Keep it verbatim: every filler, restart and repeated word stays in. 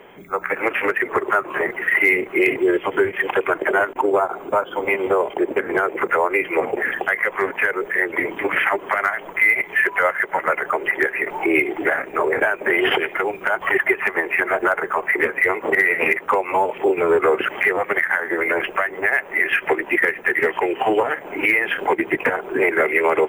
Lo que es mucho más importante, si desde el punto de vista internacional Cuba va asumiendo determinado protagonismo, hay que aprovechar el impulso para que se trabaje por la reconciliación. Y la novedad de esta pregunta es que se menciona la reconciliación eh, como uno de los que va a manejar el gobierno de España en su política exterior con Cuba y en su política de la Unión Europea.